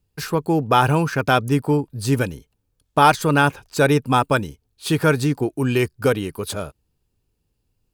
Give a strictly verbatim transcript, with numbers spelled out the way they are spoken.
अश्वको बाह्रौँ शताब्दीको जीवनी पार्श्वनाथ चरितमा पनि शिखरजीको उल्लेख गरिएको छ।